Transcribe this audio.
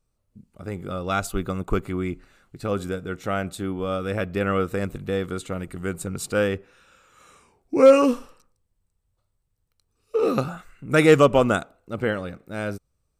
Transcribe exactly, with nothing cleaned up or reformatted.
I think uh, last week on the Quickie we we told you that they're trying to uh, they had dinner with Anthony Davis, trying to convince him to stay. Well, ugh, they gave up on that apparently, as